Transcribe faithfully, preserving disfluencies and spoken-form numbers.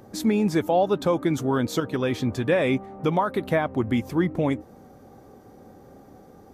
This means if all the tokens were in circulation today, the market cap would be three point